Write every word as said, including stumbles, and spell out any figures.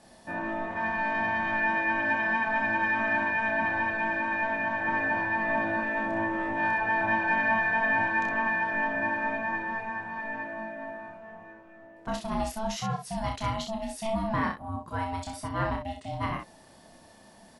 Poštovani slušalci, u večerašnjim emisijama u kojima će sa vama biti rad